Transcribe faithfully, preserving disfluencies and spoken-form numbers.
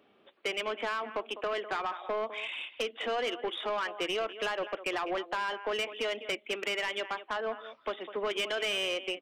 Tenemos ya un poquito el trabajo hecho del curso anterior, claro, porque la vuelta al colegio en septiembre del año pasado pues estuvo lleno de, de